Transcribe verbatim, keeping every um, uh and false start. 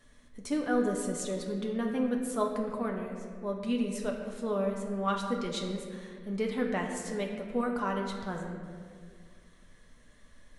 The two eldest sisters would do nothing but sulk in corners, while Beauty swept the floors and washed the dishes, and did her best to make the poor cottage pleasant.